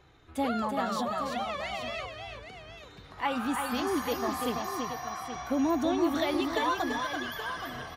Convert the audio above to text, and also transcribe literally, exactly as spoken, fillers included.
Tellement d'argent. Ivy sait où dépenser. Commandons une vraie licorne.